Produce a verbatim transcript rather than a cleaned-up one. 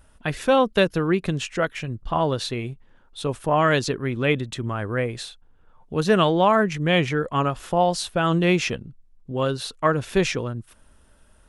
I felt that the Reconstruction policy, so far as it related to my race, was in a large measure on a false foundation, was artificial and